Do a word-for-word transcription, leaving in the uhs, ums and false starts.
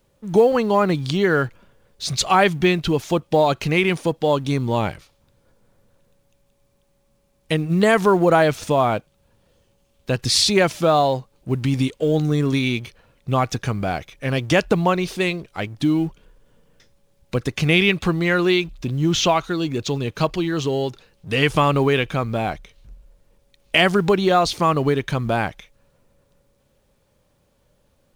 going on a year since I've been to a football, a Canadian football game live. And never would I have thought that the C F L would be the only league not to come back. And I get the money thing, I do. But the Canadian Premier League, the new soccer league that's only a couple years old, they found a way to come back. Everybody else found a way to come back.